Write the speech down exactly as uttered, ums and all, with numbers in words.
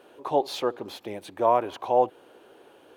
difficult circumstance God has called